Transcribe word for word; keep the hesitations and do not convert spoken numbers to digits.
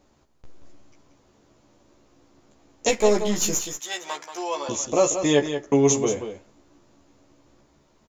Экологический день Макдональдс, проспект Дружбы.